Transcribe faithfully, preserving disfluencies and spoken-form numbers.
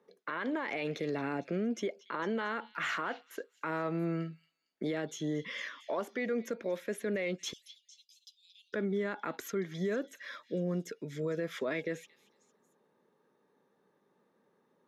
Anna eingeladen. Die Anna hat ähm, ja die Ausbildung zur professionellen Tierpflege bei mir absolviert und wurde voriges